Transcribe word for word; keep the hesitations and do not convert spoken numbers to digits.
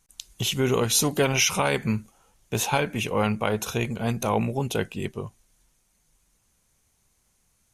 Ich würde euch so gerne schreiben, weshalb ich euren Beiträgen einen Daumen runter gebe.